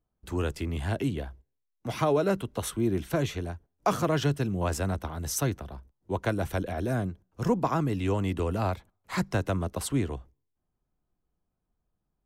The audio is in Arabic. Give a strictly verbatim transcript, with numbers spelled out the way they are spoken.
الدكتورة النهائية. محاولات التصوير الفاشلة أخرجت الموازنة عن السيطرة، وكلف الإعلان ربع مليون دولار حتى تم تصويره.